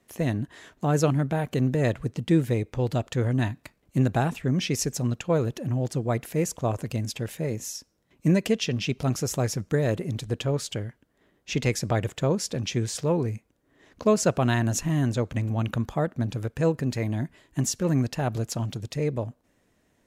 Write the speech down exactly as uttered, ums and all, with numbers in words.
thin, lies on her back in bed with the duvet pulled up to her neck. In the bathroom, she sits on the toilet and holds a white face cloth against her face. In the kitchen, she plunks a slice of bread into the toaster. She takes a bite of toast and chews slowly. Close-up on Anna's hands opening one compartment of a pill container and spilling the tablets onto the table.